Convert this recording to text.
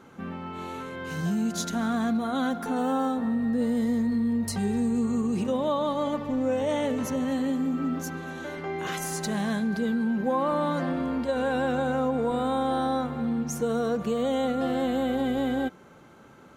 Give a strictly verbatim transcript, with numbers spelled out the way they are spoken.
Each time I come into your presence, I stand in wonder once again.